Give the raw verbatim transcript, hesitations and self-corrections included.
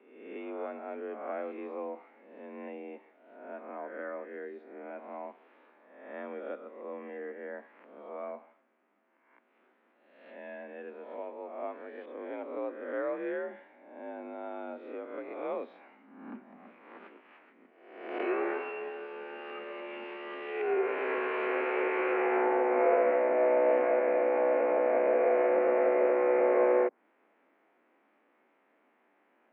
E one hundred biodiesel in the ethanol barrel here, used to be ethanol. And we've got the flow meter here as well. And it is a twelve volt pump. I guess we're going to fill up the barrel here and uh, see how quick it goes.